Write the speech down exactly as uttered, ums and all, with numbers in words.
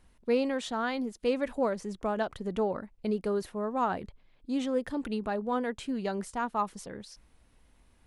Rain or shine, his favorite horse is brought up to the door, and he goes for a ride, usually accompanied by one or two young staff officers.